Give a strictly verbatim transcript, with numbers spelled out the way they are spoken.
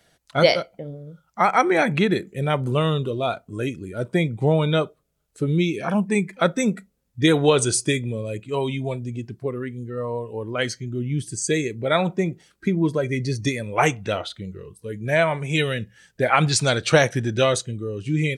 I, that, th- uh, I, I mean, I get it, and I've learned a lot lately. I think growing up, for me, I don't think I think there was a stigma like, oh, you wanted to get the Puerto Rican girl or the light skinned girl. You used to say it, but I don't think people was like they just didn't like dark skinned girls. Like now, I'm hearing that I'm just not attracted to dark skinned girls. You hearing